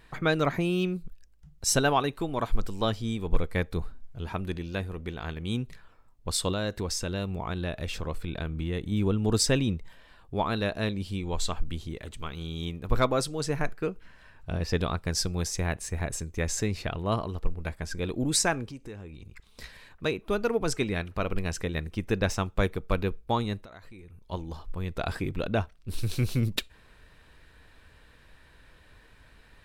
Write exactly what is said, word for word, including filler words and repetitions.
Bismillahirrahmanirrahim. Assalamualaikum warahmatullahi wabarakatuh. Alhamdulillahirabbil alamin. Wassalatu wassalamu ala asyrafil anbiya'i wal mursalin wa ala alihi wa sahbihi ajma'in. Apa khabar semua, sihat ke? Uh, saya doakan semua sihat-sihat sentiasa, insya-Allah. Allah permudahkan segala urusan kita hari ini. Baik, tuan-tuan dan puan sekalian, para pendengar sekalian, kita dah sampai kepada poin yang terakhir. Allah, poin yang terakhir pula dah.